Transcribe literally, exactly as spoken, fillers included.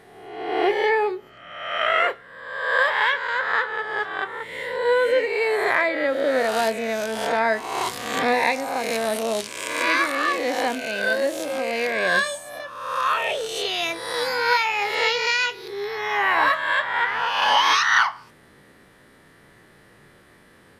I didn't know what it was, you know, it was dark. I just thought they were like a little figurine or something, but this is hilarious.